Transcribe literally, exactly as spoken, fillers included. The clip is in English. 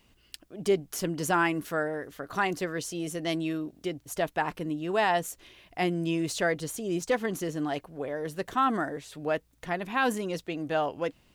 did some design for, for clients overseas, and then you did stuff back in the U S, and you started to see these differences in, like, where's the commerce? What kind of housing is being built? What